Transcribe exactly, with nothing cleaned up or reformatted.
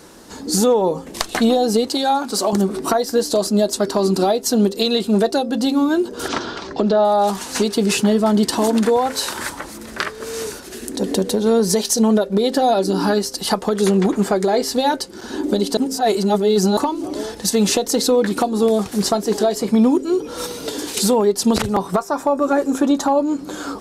So, hier seht ihr ja, das ist auch eine Preisliste aus dem Jahr zweitausenddreizehn mit ähnlichen Wetterbedingungen. Und da seht ihr, wie schnell waren die Tauben dort. sechzehnhundert Meter, also heißt, ich habe heute so einen guten Vergleichswert, wenn ich dann nach Wesen komme. Deswegen schätze ich so, die kommen so in zwanzig, dreißig Minuten. So, jetzt muss ich noch Wasser vorbereiten für die Tauben.